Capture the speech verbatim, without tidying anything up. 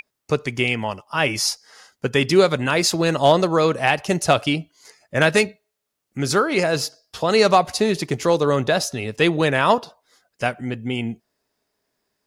put the game on ice. But they do have a nice win on the road at Kentucky. And I think Missouri has plenty of opportunities to control their own destiny. If they win out, that would mean